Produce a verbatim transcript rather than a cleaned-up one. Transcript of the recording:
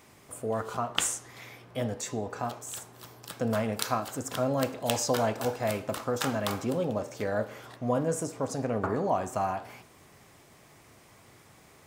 Four Cups and the Two of Cups, the Nine of Cups. It's kind of like also like, okay, the person that I'm dealing with here, when is this person going to realize that